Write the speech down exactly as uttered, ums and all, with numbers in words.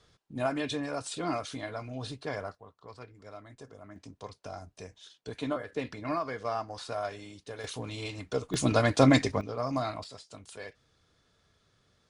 Nella mia generazione, alla fine, la musica era qualcosa di veramente, veramente importante, perché noi ai tempi non avevamo, sai, i telefonini, per cui fondamentalmente quando eravamo nella nostra stanzetta,